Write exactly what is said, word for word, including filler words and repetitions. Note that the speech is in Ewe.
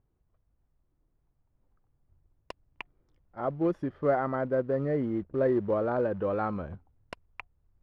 Abo si ƒe amadede nye ʋi kple yibɔ la le dɔ la me.